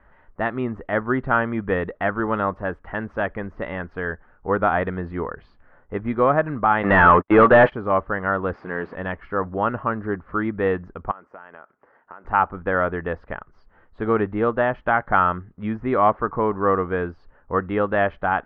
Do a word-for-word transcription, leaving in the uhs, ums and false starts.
That means every time you bid, everyone else has ten seconds to answer, or the item is yours. If you go ahead and buy now, DealDash is offering our listeners an extra one hundred free bids upon sign-up, on top of their other discounts. So go to deal dash dot com, use the offer code RotoViz or deal dash dot